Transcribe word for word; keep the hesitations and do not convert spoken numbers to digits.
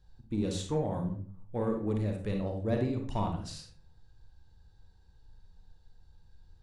be a storm, or it would have been already upon us.